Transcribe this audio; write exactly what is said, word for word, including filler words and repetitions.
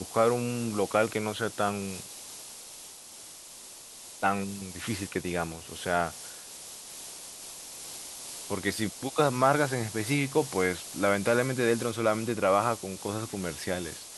buscar un local que no sea tan, tan difícil que digamos. O sea, porque si buscas marcas en específico, pues lamentablemente Deltron solamente trabaja con cosas comerciales.